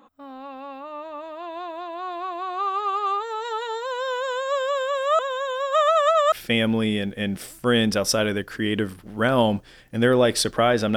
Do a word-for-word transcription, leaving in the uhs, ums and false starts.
family and, and friends outside of the creative realm, and they're like surprised I'm